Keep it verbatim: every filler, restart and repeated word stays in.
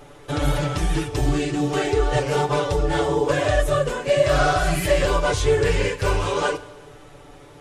Uinue yule kama una uwezo, dunia sio mashirika.